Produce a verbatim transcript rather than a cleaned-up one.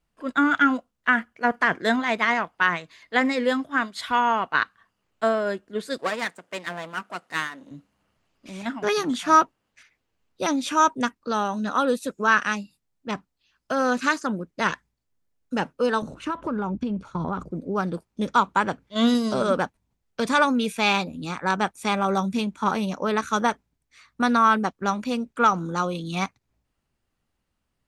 คุณอ้อเอาอ่ะเราตัดเรื่องรายได้ออกไปแล้วในเรื่องความชอบอ่ะเออรู้สึกว่าอยากจะเป็นอะไรมากกว่ากันในแง่ของก็ความชอบยังชอบยังชอบนักร้องเนอะอ้อรู้สึกว่าไอแบบเออถ้าสมมติอะแบบเออเราชอบคนร้องเพลงเพราะอะคุณอ้วนหรือนึกออกปะแบบอืเออแบบมเออถ้าเรามีแฟนอย่างเงี้ยแล้วแบบแฟนเราร้องเพลงเพราะอย่างเงี้ยโอ้ยแล้วเขาแบบมานอนแบบร้องเพลงกล่อมเราอย่างเงี้ย